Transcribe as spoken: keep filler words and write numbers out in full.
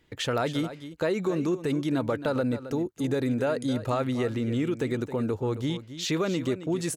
ಯಕ್ಷಳಾಗಿ ಕೈಗೊಂದು ತೆಂಗಿನ ಬಟ್ಟಲನ್ನಿತ್ತು, ಇದರಿಂದ ಈ ಬಾವಿಯಲ್ಲಿ ನೀರು ತೆಗೆದುಕೊಂಡು ಹೋಗಿ ಶಿವನಿಗೆ ಪೂಜಿಸ